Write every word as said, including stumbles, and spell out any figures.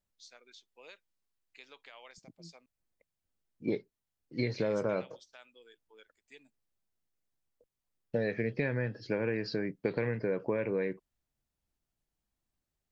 abusar de su poder, que es lo que ahora está pasando. Y, y es la verdad. Están abusando del poder que tienen. No, definitivamente, es la verdad, yo estoy totalmente de acuerdo ahí.